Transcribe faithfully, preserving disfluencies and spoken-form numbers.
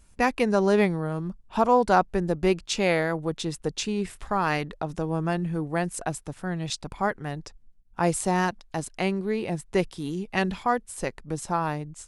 Back in the living room, huddled up in the big chair, which is the chief pride of the woman who rents us the furnished apartment, I sat as angry as Dickie and heartsick besides.